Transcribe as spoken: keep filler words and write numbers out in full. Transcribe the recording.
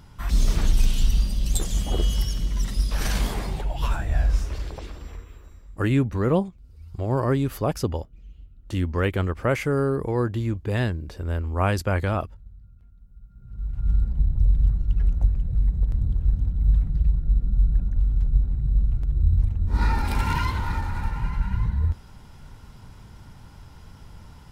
Are you brittle or are you flexible? Do you break under pressure or do you bend and then rise back up?